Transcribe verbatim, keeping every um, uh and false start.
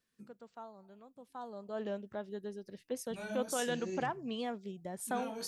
O que eu tô falando, eu não tô falando olhando para a vida das outras pessoas, porque Não, eu eu tô olhando para sei. minha vida. São Não, eu